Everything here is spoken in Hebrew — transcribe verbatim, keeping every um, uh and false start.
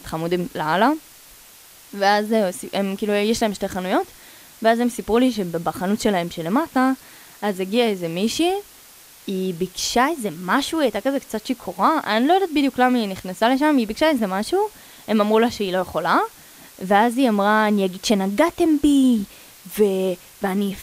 חמודים לעלה, ואז הם כאילו, יש להם שתי חנויות, ואז הם סיפרו לי שבחנות שלהם שלמטה, אז הגיעה איזה מישהי, היא ביקשה איזה משהו, היא הייתה כזה קצת שיקורה, אני לא יודעת בדיוק למה היא נכנסה לשם, היא ביקשה איזה משהו, הם אמרו לה שהיא לא יכולה, ואז היא אמרה, אני אגיד שנגעתם בי, ו... ואני